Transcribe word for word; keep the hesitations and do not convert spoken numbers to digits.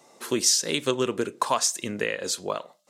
Hopefully save a little bit of cost in there as well.